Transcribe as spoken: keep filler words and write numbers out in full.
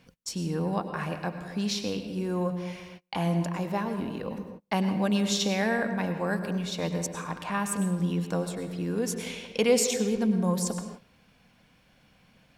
to you. I appreciate you and I value you. And when you share my work and you share this podcast and you leave those reviews, it is truly the most